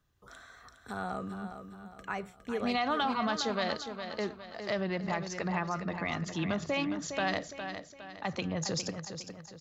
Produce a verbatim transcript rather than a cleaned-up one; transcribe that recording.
Um, I feel I like mean, I don't know how much of it, of an impact it's going to have on the grand scheme of things, but I think it's just a,